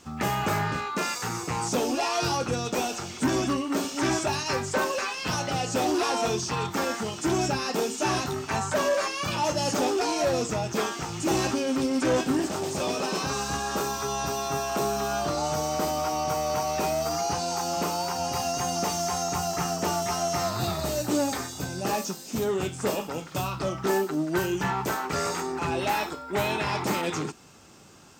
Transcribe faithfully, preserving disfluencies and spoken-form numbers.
So loud your guts to the side, so loud that your eyes are shaking from side to side, and so loud that your ears are just tapping in your beat. So loud. I like to hear it from a mile away. I like it when I can't just